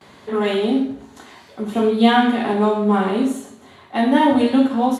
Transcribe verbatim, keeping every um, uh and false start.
rain from young long mice. And then we look also